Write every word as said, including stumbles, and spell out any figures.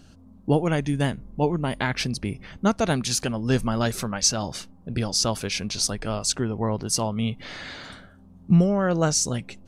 what would I do then? What would my actions be? Not that I'm just gonna live my life for myself and be all selfish and just like, oh, screw the world, it's all me. More or less like,